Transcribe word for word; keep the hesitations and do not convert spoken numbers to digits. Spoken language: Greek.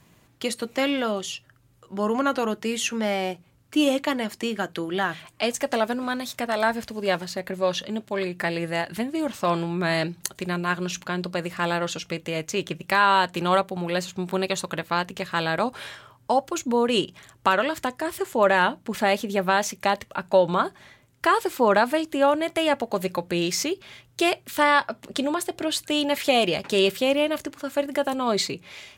Και στο τέλος μπορούμε να το ρωτήσουμε τι έκανε αυτή η γατούλα. Έτσι καταλαβαίνουμε αν έχει καταλάβει αυτό που διάβασε ακριβώς. Είναι πολύ καλή ιδέα. Δεν διορθώνουμε την ανάγνωση που κάνει το παιδί χαλαρό στο σπίτι, έτσι. Και ειδικά την ώρα που μου λες, ας πούμε, που είναι και στο κρεβάτι και χαλαρό, όπως μπορεί. Παρ' όλα αυτά, κάθε φορά που θα έχει διαβάσει κάτι ακόμα, κάθε φορά βελτιώνεται η αποκωδικοποίηση και θα κινούμαστε προς την ευχέρεια. Και η ευχέρεια είναι αυτή που θα φέρει την κατανόηση.